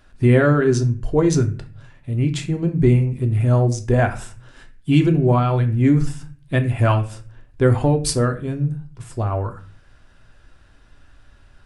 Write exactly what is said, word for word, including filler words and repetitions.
The air is poisoned, and each human being inhales death. Even while in youth and health, their hopes are in the flower.